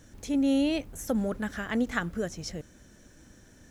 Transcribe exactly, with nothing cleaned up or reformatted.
ทีนี้สมมุตินะคะอันนี้ถามเผื่อเฉย